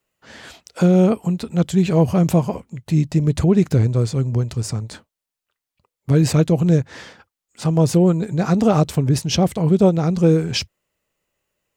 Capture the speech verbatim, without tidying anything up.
Äh, und natürlich auch einfach die, die Methodik dahinter ist irgendwo interessant. Weil es halt auch eine, sagen wir so, eine andere Art von Wissenschaft, auch wieder eine andere